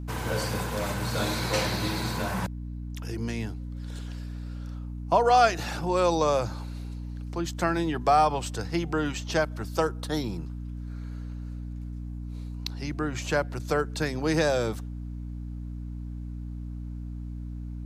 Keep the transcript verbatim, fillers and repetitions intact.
Amen. All right. Well, uh, please turn in your Bibles to Hebrews chapter thirteen. Hebrews chapter thirteen. We have